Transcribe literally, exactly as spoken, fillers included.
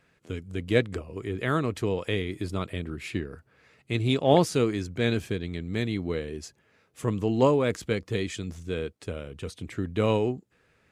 the, the get-go. Aaron O'Toole, A, is not Andrew Scheer. And he also is benefiting in many ways from the low expectations that uh, Justin Trudeau